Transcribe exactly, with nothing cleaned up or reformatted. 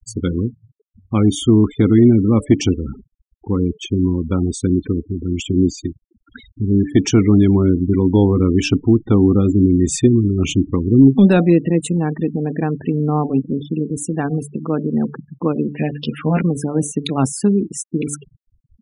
crveno, ali su heroina dva fičera koje ćemo danas emitovati u današnjoj emisiji. Heroin fičer, o njemu je bilo govora više puta u raznim emisijama na našem programu. Dobio je treću nagradu na Grand Prix Novoj dve hiljade sedamnaeste. godine u kategoriji kratke forme, zove se Glasovi stilski